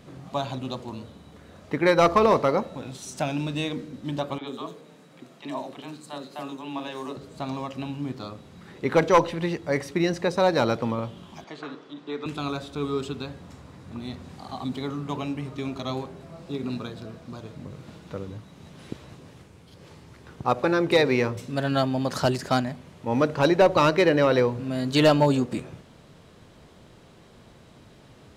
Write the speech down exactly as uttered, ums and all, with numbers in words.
हात पूर्ण. तिकडे दाखवला होता का? सांगलीमध्ये मी दाखवलं गेलो. त्याने ऑपरेशन चालू करून मला एवढं चांगलं वाटलं म्हणून मिळतं. इकडचा एक्सपिरियन्स कसा झाला तुम्हाला? एकदम चांगला असतं, व्यवस्थित आहे आणि आमच्याकडे लोकांनी इथे येऊन करावं, एक नंबर आहे सर. भारी. चलो. आपका नाम क्या है भैया? मेरा नाम मोहम्मद खालिद खान है. मोहम्मद खालिद, आप कहाँ के रहने वाले हो? मैं जिला मऊ यूपी.